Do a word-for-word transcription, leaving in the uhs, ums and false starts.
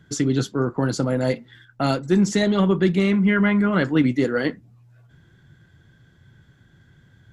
See, we just were recording Sunday night. Uh, didn't Samuel have a big game here, Mango? And I believe he did, right?